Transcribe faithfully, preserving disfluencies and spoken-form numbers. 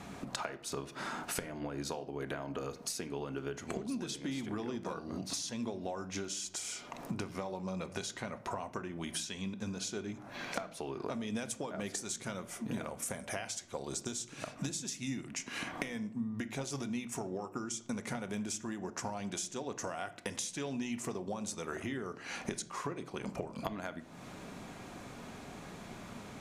types of families all the way down to single individuals. Wouldn't this be really the single largest development of this kind of property we've seen in the city? Absolutely. I mean, that's what Absolutely. makes this kind of, you yeah. know, fantastical, is this, yeah. this is huge. And because of the need for workers and the kind of industry we're trying to still attract and still need for the ones that are here, it's critically important. I'm going to have you